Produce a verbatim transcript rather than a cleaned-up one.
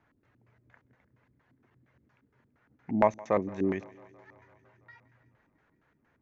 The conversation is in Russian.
Масса девять.